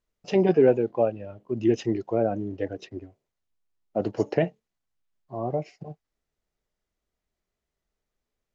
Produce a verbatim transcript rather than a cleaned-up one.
챙겨드려야 될 거 아니야. 그거 네가 챙길 거야? 아니면 내가 챙겨? 나도 보태? 알았어.